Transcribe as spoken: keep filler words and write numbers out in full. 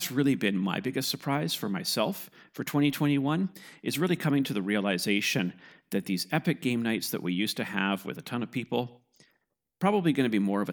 really been my biggest surprise for myself for twenty twenty-one, is really coming to the realization that these epic game nights that we used to have with a ton of people, probably going to be more of a